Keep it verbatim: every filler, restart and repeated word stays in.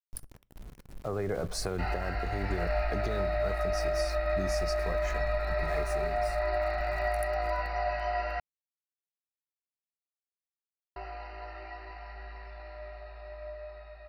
A later episode, Bad Behavior, again references Lisa's collection of magazines.